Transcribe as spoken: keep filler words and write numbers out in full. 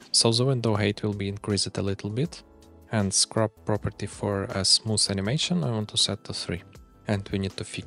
So the window height will be increased a little bit. And scrub property for a smooth animation I want to set to three. And we need to fix